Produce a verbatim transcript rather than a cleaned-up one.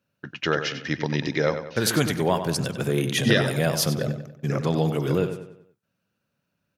direction people need to go. But it's going to go up, isn't it, with age and yeah. everything else, and then, you know, the longer we live.